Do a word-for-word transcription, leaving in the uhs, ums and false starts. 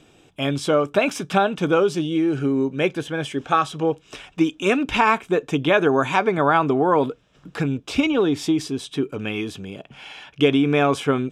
And so thanks a ton to those of you who make this ministry possible. The impact that together we're having around the world continually ceases to amaze me. I get emails from